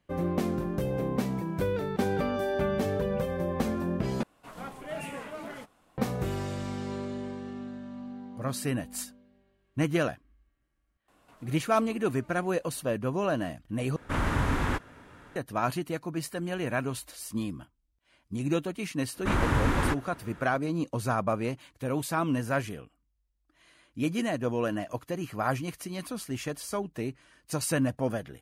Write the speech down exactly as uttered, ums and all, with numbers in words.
Prosinec. Neděle. Když vám někdo vypravuje o své dovolené, nejhorší je tvářit, jako byste měli radost s ním. Nikdo totiž nestojí o tom poslouchat vyprávění o zábavě, kterou sám nezažil. Jediné dovolené, o kterých vážně chci něco slyšet, jsou ty, co se nepovedly.